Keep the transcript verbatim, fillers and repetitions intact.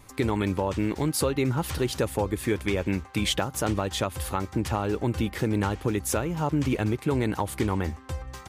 genommen worden und soll dem Haftrichter vorgeführt werden. Die Staatsanwaltschaft Frankenthal und die Kriminalpolizei haben die Ermittlungen aufgenommen.